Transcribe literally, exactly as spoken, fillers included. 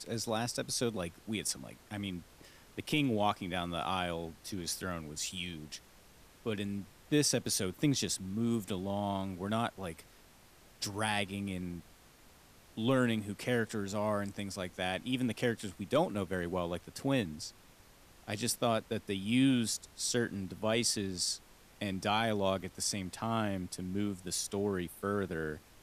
as last episode. Like, we had some, like, I mean, the king walking down the aisle to his throne was huge. But in this episode, things just moved along. We're not, like, dragging and learning who characters are and things like that. Even the characters we don't know very well, like the twins. I just thought that they used certain devices and dialogue at the same time to move the story further